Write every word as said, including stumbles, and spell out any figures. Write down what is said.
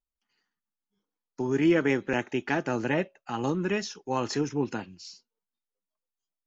Podria haver practicat el dret a Londres o als seus voltants.